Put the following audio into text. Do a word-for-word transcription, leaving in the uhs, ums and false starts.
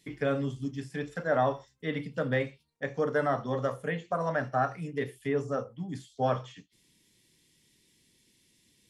republicanos do Distrito Federal, ele que também é coordenador da Frente Parlamentar em Defesa do Esporte.